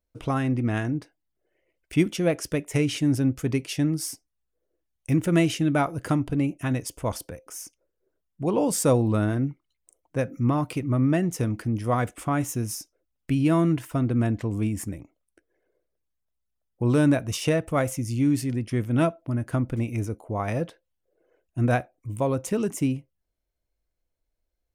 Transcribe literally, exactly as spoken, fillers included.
supply and demand, future expectations and predictions, information about the company and its prospects. We'll also learn that market momentum can drive prices beyond fundamental reasoning. We'll learn that the share price is usually driven up when a company is acquired, and that volatility